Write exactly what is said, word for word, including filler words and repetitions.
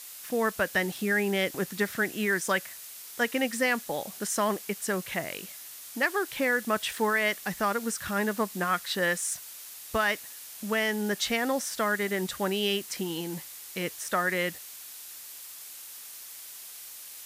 for, but then hearing it with different ears, like like an example, the song It's Okay. Never cared much for it. I thought it was kind of obnoxious, but when the channel started in twenty eighteen, it started